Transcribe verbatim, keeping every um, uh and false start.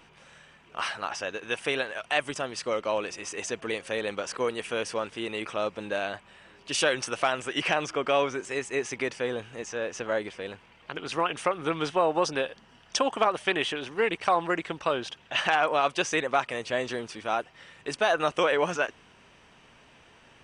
Like I said, the feeling every time you score a goal, it's, it's it's a brilliant feeling. But scoring your first one for your new club and uh, just showing to the fans that you can score goals, it's it's it's a good feeling. It's a it's a very good feeling. And it was right in front of them as well, wasn't it? Talk about the finish. It was really calm, really composed. Uh, well, I've just seen it back in the change room. To be fair, it's better than I thought it was. At